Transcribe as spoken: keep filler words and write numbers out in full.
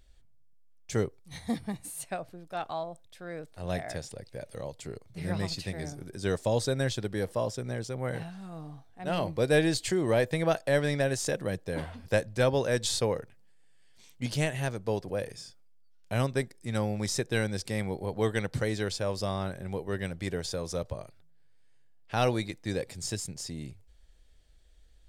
True. So we've got all truth. I like there. tests like that. They're all true. They're it makes you true. think, is, is there a false in there? Should there be a false in there somewhere? No. I no, mean, but that is true, right? Think about everything that is said right there. That double-edged sword. You can't have it both ways. I don't think, you know, when we sit there in this game, what, what we're going to praise ourselves on and what we're going to beat ourselves up on. How do we get through that consistency